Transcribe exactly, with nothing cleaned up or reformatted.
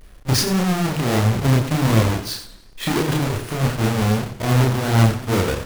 The cinema again in a few moments. She entered the front room on the ground floor.